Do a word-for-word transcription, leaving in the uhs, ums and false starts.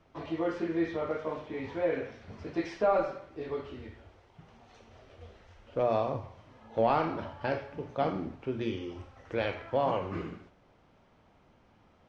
qui veulent s'élever sur la plateforme spirituelle, cette extase est requise. So, one has to come to the platform